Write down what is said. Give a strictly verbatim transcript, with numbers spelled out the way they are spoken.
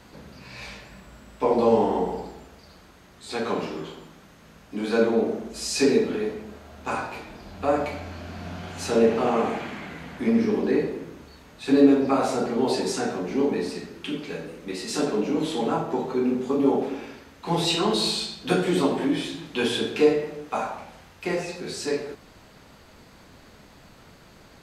Pendant cinquante jours, nous allons célébrer Pâques. Pâques, ça n'est pas une journée, ce n'est même pas simplement ces cinquante jours, mais c'est toute l'année. Mais ces cinquante jours sont là pour que nous prenions conscience de plus en plus de ce qu'est Pâques. Qu'est-ce que c'est que